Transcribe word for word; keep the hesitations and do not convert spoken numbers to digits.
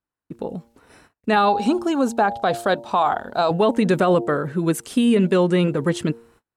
people. Now, Hinckley was backed by Fred Parr, a wealthy developer who was key in building the Richmond